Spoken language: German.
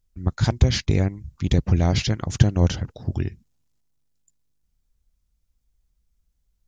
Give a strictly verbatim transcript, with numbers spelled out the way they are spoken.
Ein markanter Stern wie der Polarstern auf der Nordhalbkugel.